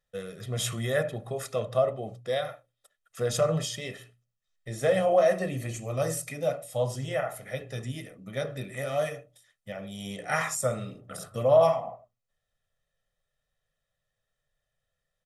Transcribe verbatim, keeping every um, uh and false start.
مشويات وكفته وطرب وبتاع في شرم الشيخ. ازاي هو قادر يفيجوالايز كده، فظيع في الحته دي بجد الاي اي. يعني احسن اختراع.